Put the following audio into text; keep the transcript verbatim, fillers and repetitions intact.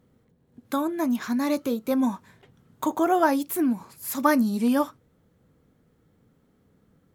どんなに離れていても、心はいつもそばにいるよ。